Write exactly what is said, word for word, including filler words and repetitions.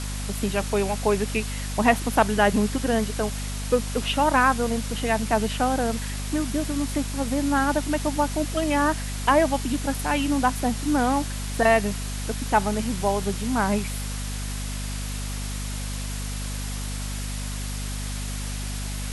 Assim, já foi uma coisa que, uma responsabilidade muito grande. Então, eu, eu chorava, eu lembro que eu chegava em casa chorando. Meu Deus, eu não sei fazer nada, como é que eu vou acompanhar? Ah, eu vou pedir pra sair, não dá certo não. Sério, eu ficava nervosa demais.